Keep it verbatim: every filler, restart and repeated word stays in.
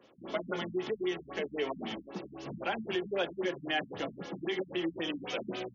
Поэтому здесь есть хозяева. Раньше любила двигать мягко, двигаться веселиться.